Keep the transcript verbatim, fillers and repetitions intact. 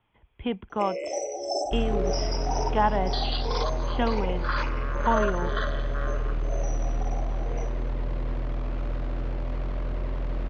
pibgod, uwd, garej, llywydd, coil.